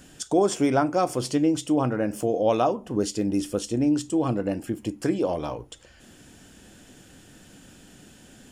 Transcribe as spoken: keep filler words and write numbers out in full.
Score: Sri Lanka first innings two hundred four all out, West Indies first innings two hundred fifty-three all out.